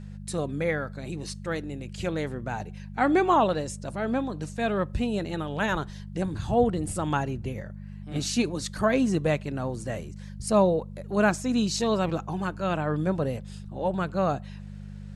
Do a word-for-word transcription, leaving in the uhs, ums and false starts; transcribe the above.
to America. He was threatening to kill everybody. I remember all of that stuff. I remember the federal pen in Atlanta, them holding somebody there. Mm. And shit was crazy back in those days. So when I see these shows, I be like, oh my God, I remember that. Oh my God.